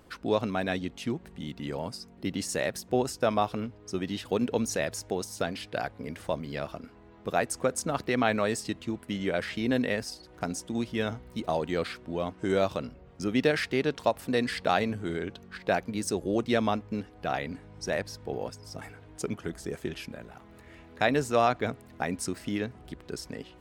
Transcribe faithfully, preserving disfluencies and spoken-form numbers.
Spuren meiner YouTube-Videos, die dich selbstbewusster machen, sowie dich rund um Selbstbewusstsein stärken informieren. Bereits kurz nachdem ein neues YouTube-Video erschienen ist, kannst du hier die Audiospur hören. So wie der stete Tropfen den Stein höhlt, stärken diese Rohdiamanten dein Selbstbewusstsein. Zum Glück sehr viel schneller. Keine Sorge, ein zu viel gibt es nicht.